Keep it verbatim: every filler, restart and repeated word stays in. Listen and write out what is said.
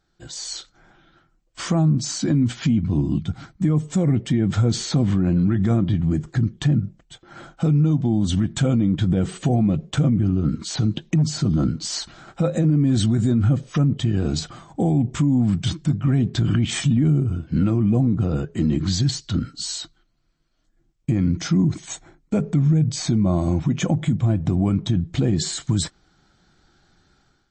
France enfeebled, the authority of her sovereign regarded with contempt, her nobles returning to their former turbulence and insolence, her enemies within her frontiers, all proved the great Richelieu no longer in existence. In truth, that the Red Simar which occupied the wonted place was